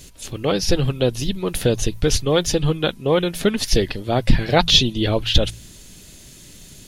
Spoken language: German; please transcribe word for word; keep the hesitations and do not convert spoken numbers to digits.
Von neunzehnhundertsiebenundvierzig bis neunzehnhundertneunundfünfzig war Karatschi die Hauptstadt